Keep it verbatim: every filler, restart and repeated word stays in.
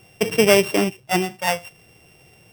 situations and advice.